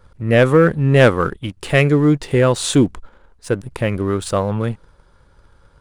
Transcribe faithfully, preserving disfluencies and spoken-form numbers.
Never, never eat kangaroo tail soup, said the kangaroo solemnly.